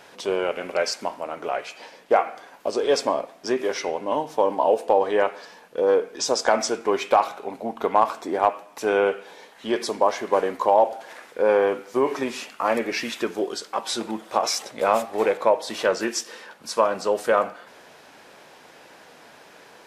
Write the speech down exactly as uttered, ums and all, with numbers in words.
Den Rest machen wir dann gleich. Ja, also erstmal seht ihr schon, ne, vom Aufbau her äh, ist das Ganze durchdacht und gut gemacht. Ihr habt äh, hier zum Beispiel bei dem Korb äh, wirklich eine Geschichte, wo es absolut passt, ja, wo der Korb sicher sitzt. Und zwar insofern,